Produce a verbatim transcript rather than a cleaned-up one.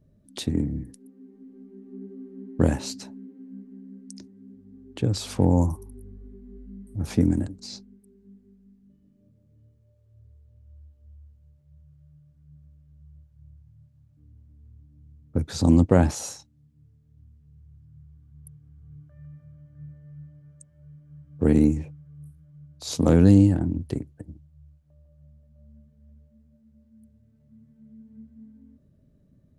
to rest just for a few minutes. Focus on the breath. Breathe slowly and deeply.